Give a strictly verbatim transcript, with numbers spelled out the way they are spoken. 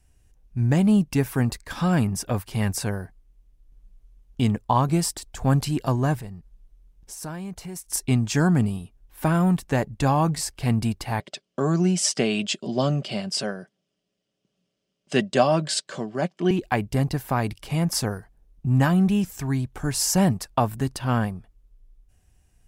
Many different kinds of cancer. In August twenty eleven, scientists in Germany found that dogs can detect early-stage lung cancer. The dogs correctly identified cancer ninety-three percent of the time.